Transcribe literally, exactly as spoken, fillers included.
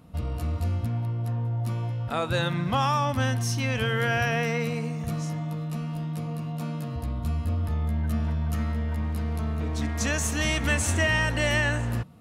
Are there moments you'd erase? Would you just leave me standing?